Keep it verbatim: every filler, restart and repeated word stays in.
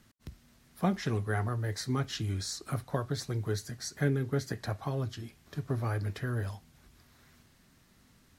Functional grammar makes much use of corpus linguistics and linguistic typology to provide material.